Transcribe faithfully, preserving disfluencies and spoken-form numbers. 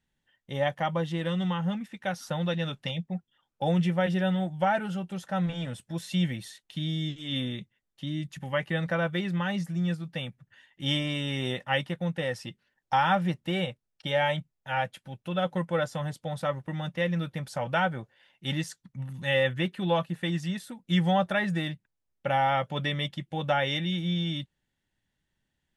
é, acaba gerando uma ramificação da linha do tempo, onde vai gerando vários outros caminhos possíveis que, que tipo, vai criando cada vez mais linhas do tempo. E aí o que acontece? A A V T, que é a, em- a, tipo, toda a corporação responsável por manter a linha do tempo saudável, eles é, vê que o Loki fez isso e vão atrás dele para poder meio que podar ele